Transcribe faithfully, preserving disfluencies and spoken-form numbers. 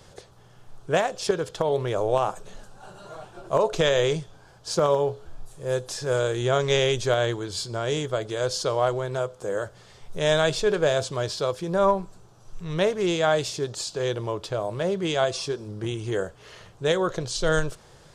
That should have told me a lot. Okay, so at a young age, I was naive, I guess, so I went up there. And I should have asked myself, you know, maybe I should stay at a motel. Maybe I shouldn't be here. They were concerned.